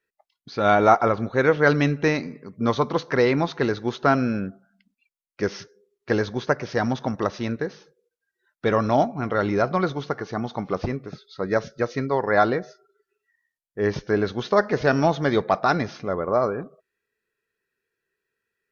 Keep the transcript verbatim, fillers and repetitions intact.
O sea, la- a las mujeres realmente nosotros creemos que les gustan, que, es- que les gusta que seamos complacientes, pero no, en realidad no les gusta que seamos complacientes. O sea, ya, ya siendo reales, este, les gusta que seamos medio patanes, la verdad, ¿eh?